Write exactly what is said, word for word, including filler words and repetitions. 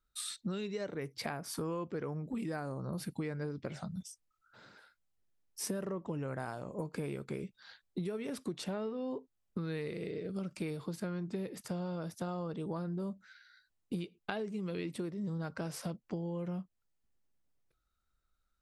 no diría rechazo, pero un cuidado, ¿no? Se cuidan de esas personas. Cerro Colorado, ok, ok. Yo había escuchado de, porque justamente estaba, estaba averiguando y alguien me había dicho que tenía una casa por